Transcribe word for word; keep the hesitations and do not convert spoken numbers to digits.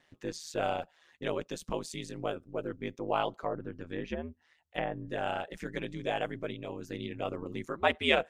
this, uh, you know, with this postseason, whether, whether it be at the wild card of their division. And uh, if you're going to do that, everybody knows they need another reliever. It might be a